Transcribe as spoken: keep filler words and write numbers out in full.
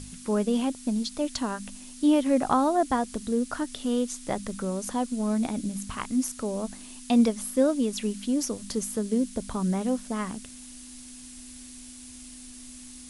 Before they had finished their talk, he had heard all about the blue cockades that the girls had worn at Miss Patten's school, and of Sylvia's refusal to salute the Palmetto flag.